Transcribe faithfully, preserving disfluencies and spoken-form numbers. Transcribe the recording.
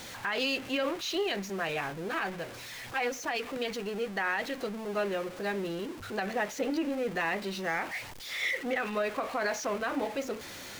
Aí, e eu não tinha desmaiado, nada. Aí eu saí com minha dignidade, todo mundo olhando pra mim. Na verdade, sem dignidade já. Minha mãe com o coração na mão, pensando,